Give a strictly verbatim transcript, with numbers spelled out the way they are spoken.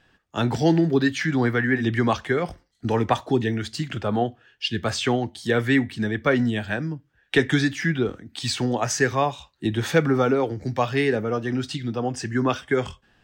Un grand nombre d'études ont évalué les biomarqueurs dans le parcours diagnostique, notamment chez les patients qui avaient ou qui n'avaient pas une I R M. Quelques études qui sont assez rares et de faible valeur ont comparé la valeur diagnostique notamment de ces biomarqueurs